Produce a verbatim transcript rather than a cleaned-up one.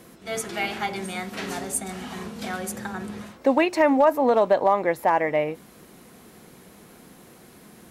There's a very high demand for medicine, and they always come. The wait time was a little bit longer Saturday.